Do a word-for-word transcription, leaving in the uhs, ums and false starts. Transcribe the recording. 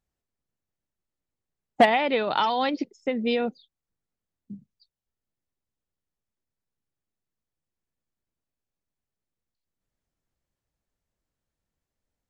Sério? Aonde que você viu?